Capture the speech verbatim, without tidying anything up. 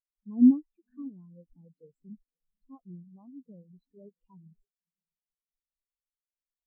My master Chiron, replied Jason, taught me long ago this great tennis.